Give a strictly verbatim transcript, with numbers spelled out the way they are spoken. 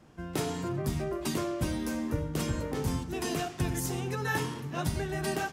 Live it up every single night. Help me live it up.